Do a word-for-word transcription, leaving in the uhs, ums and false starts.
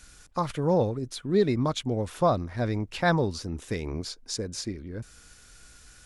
"After all, it's really much more fun having camels and things," said Celia.